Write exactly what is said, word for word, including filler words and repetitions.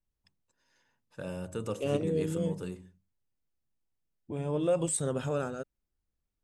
فتقدر يعني تفيدني بإيه في والله، النقطة دي؟ والله بص انا بحاول على